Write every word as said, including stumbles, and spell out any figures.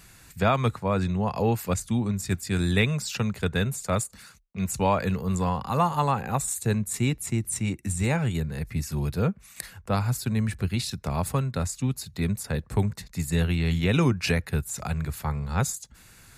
wärme quasi nur auf, was du uns jetzt hier längst schon kredenzt hast. Und zwar in unserer aller, allerersten C C C-Serien-Episode. Da hast du nämlich berichtet davon, dass du zu dem Zeitpunkt die Serie Yellow Jackets angefangen hast.